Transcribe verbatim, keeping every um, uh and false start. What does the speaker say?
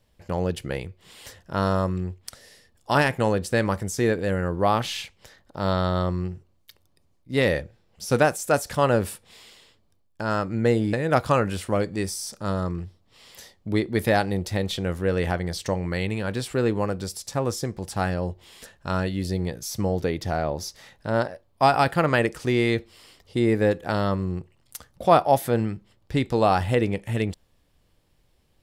acknowledge me. Um, I acknowledge them. I can see that they're in a rush. Um, yeah. So that's, that's kind of uh, me. And I kind of just wrote this um, w without an intention of really having a strong meaning. I just really wanted just to tell a simple tale uh, using small details. Uh, I, I kind of made it clear here that um, quite often people are heading, heading